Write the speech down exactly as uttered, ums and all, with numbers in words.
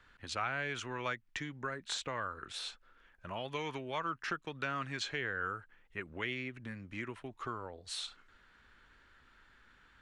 His eyes were like two bright stars, and although the water trickled down his hair, it waved in beautiful curls.